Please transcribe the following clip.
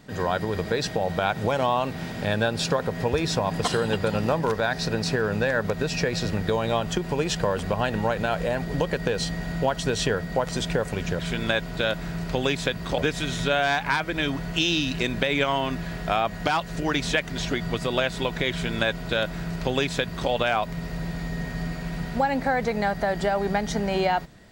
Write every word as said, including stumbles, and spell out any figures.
Driver with a baseball bat went on and then struck a police officer, and there have been a number of accidents here and there, but this chase has been going on. Two police cars behind him right now, and look at this. Watch this here. Watch this carefully, Jeff. That uh, police had called. This is uh, Avenue E in Bayonne. Uh, about forty-second Street was the last location that uh, police had called out. One encouraging note, though, Joe, we mentioned the uh